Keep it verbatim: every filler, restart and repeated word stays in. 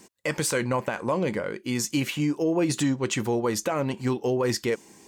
episode not that long ago is if you always do what you've always done, you'll always get